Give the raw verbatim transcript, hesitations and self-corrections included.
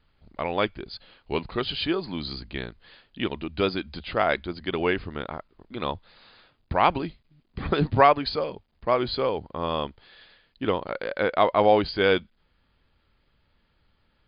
I don't like this. Well, Claressa Shields loses again. You know, does it detract? Does it get away from it? I, you know, probably, probably so, probably so. Um, you know, I, I, I've always said